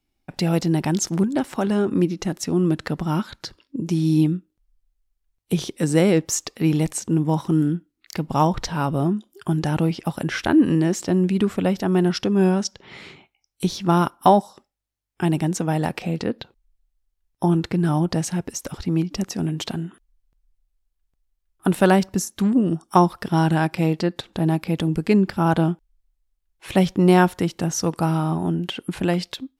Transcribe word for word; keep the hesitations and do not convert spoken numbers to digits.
Ich habe dir heute eine ganz wundervolle Meditation mitgebracht, die ich selbst die letzten Wochen gebraucht habe und dadurch auch entstanden ist, denn wie du vielleicht an meiner Stimme hörst, ich war auch eine ganze Weile erkältet und genau deshalb ist auch die Meditation entstanden. Und vielleicht bist du auch gerade erkältet, deine Erkältung beginnt gerade, vielleicht nervt dich das sogar und vielleicht